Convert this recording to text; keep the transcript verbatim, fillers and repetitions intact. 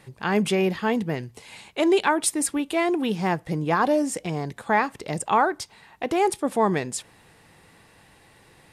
I'm Jade Hindman. In the arts this weekend, we have piñatas and craft as art, a dance performance